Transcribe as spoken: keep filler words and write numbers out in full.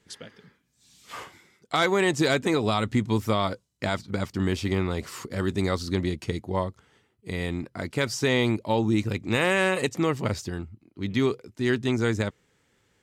expected? I went into, I think a lot of people thought after after Michigan, like everything else was going to be a cakewalk. And I kept saying all week, like, nah, it's Northwestern. We do, their things always happen.